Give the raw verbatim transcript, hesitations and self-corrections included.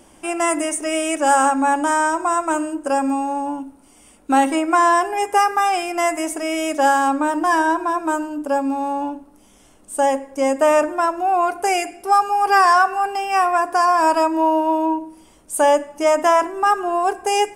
నది శ్రీరామనామ మంత్రము మహిమాన్వితమైనది శ్రీరామనామ మంత్రము సత్యధర్మమూర్తిత్వము రాముని అవతారము సత్యధర్మమూర్తి